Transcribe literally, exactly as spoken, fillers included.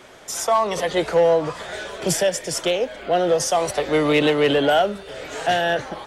This song is actually called Possessed Escape, one of those songs that we really, really love. Uh,